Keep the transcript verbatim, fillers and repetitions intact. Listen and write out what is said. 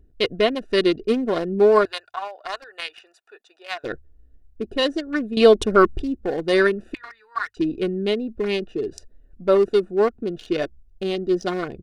It benefited England more than all other nations put together, because it revealed to her people their inferiority in many branches, both of workmanship and design.